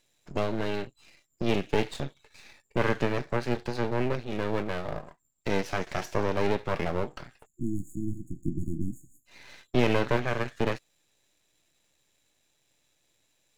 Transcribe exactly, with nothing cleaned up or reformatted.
abdomen y el pecho. Lo retenías por ciertos segundos y luego lo, eh, saltaste del aire por la boca. Y el otro es la respiración.